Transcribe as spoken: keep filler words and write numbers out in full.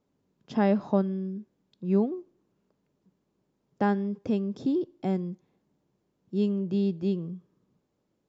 Chai Hon Yoong Tan Teng Kee and Ying D Ding